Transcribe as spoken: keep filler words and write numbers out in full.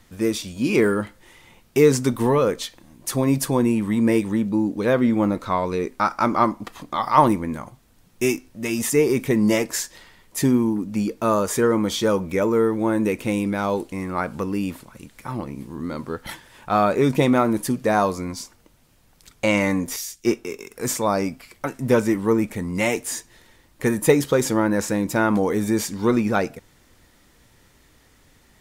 this year is The Grudge. twenty twenty remake, reboot, whatever you want to call it. I, I'm, I'm, I don't even know. It. They say it connects to the uh, Sarah Michelle Gellar one that came out in, I believe, like I don't even remember. Uh, it came out in the two thousands, and it, it, it's like, does it really connect? Because it takes place around that same time, or is this really like